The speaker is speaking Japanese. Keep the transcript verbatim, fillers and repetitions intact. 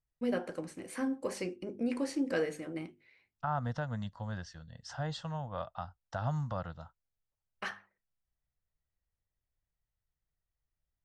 目だったかもしれない。さんこし、にこ進化ですよね。ああ、メタングにこめですよね。最初の方が、あ、ダンバルだ。あ、